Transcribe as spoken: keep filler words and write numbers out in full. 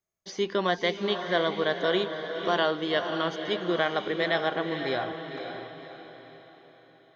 Exercí com a tècnic de laboratori per al diagnòstic durant la Primera Guerra Mundial.